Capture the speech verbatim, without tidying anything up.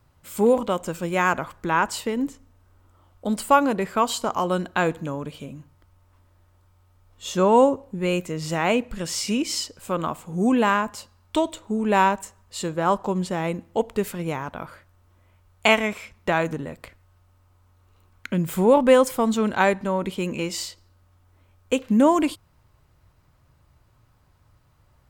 Voordat de verjaardag plaatsvindt, ontvangen de gasten al een uitnodiging. Zo weten zij precies vanaf hoe laat tot hoe laat ze welkom zijn op de verjaardag. Erg duidelijk. Een voorbeeld van zo'n uitnodiging is: ik nodig